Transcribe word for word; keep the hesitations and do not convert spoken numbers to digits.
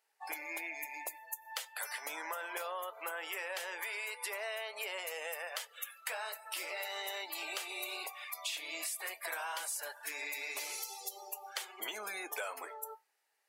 Ты, как мимолетное видение, как гений чистой красоты. Милые дамы,